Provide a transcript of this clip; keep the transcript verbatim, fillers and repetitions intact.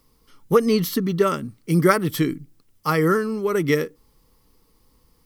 What needs to be done? Ingratitude. I earn what I get.